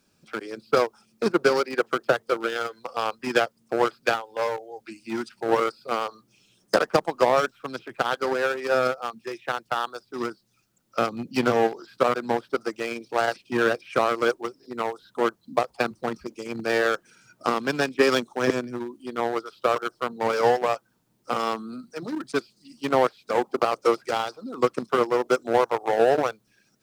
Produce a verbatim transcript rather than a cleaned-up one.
And so his ability to protect the rim, um, be that force down low, will be huge for us. Um, got a couple guards from the Chicago area. Um, Jay Sean Thomas, who was, um, you know, started most of the games last year at Charlotte, with, you know, scored about ten points a game there. Um, and then Jalen Quinn, who, you know, was a starter from Loyola. Um, and we were just, you know, stoked about those guys, and they're looking for a little bit more of a role. And